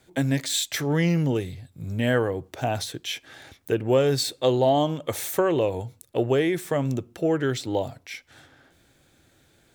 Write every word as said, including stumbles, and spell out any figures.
an extremely narrow passage that was along a furlong away from the porter's lodge.